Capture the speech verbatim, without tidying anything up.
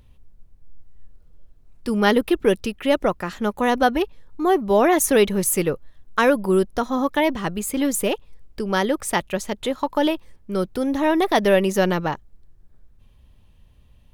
তোমালোকে প্ৰতিক্ৰিয়া প্ৰকাশ নকৰা বাবে মই বৰ আচৰিত হৈছিলোঁ আৰু গুৰুত্বসহকাৰে ভাবিছিলোঁ যে তোমালোক ছাত্ৰ ছাত্ৰীসকলে নতুন ধাৰণাক আদৰণি জনাবা।